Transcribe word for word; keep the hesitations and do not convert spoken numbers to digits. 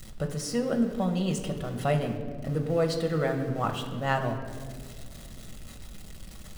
But the Sioux and the Pawnees kept on fighting, and the boy stood around and watched the battle.